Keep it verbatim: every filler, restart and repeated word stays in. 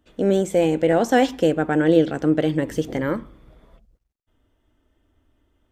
Y me dice, pero vos sabés que Papá Noel y el ratón Pérez no existe, ¿no?